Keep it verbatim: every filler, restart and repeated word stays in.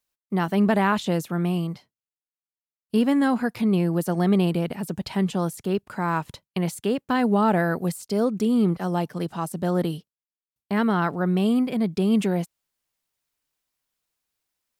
Nothing but ashes remained. Even though her canoe was eliminated as a potential escape craft, an escape by water was still deemed a likely possibility. Emma remained in a dangerous